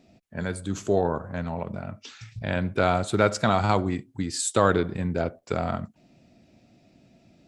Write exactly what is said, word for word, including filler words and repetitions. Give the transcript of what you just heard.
and let's do four and all of that. And uh, so that's kind of how we we started in that uh,